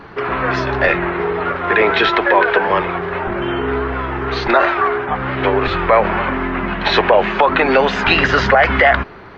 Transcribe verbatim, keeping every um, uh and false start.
Listen, Ed, it ain't just about the money. It's not. You know what it's about? It's about fucking those skeezers like that.